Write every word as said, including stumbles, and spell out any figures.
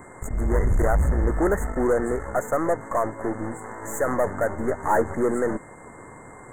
दिया इतिहास में निकोलस पूरन ने असंभव काम को भी संभव कर दिया। आईपीएल में